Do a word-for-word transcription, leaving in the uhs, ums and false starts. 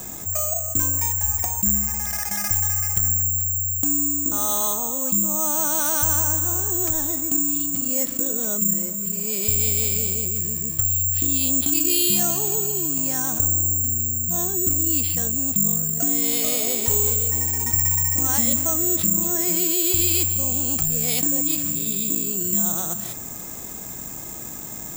桃源叶和美，新曲悠扬的声推，晚风吹送天河的心啊。